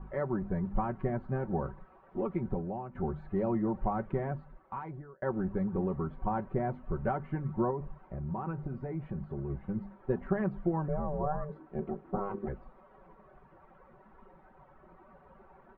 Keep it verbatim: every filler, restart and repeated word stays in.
Everything Podcast Network. Looking to launch or scale your podcast? I Hear Everything delivers podcast production, growth, and monetization solutions that transform your lives into profits.